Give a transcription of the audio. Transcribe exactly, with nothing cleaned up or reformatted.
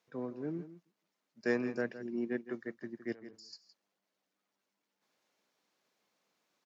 told him then that he needed to get to the pyramids.